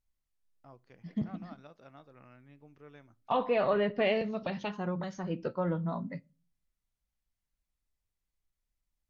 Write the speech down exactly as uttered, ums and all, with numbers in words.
Ah, ok. No, no, anótalo, anótalo, no hay ningún problema. Ok, o después me puedes pasar un mensajito con los nombres.